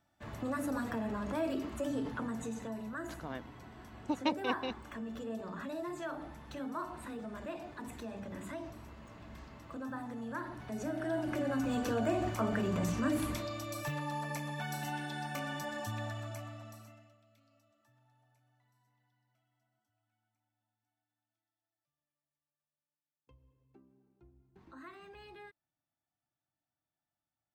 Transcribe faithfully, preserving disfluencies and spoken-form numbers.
皆様からのお便りぜひお待ちしております。それでは紙切れのハレーラジオ、今日も最後までお付き合いください。この番組はラジオクロニクルの提供でお送りいたします。おはれーメール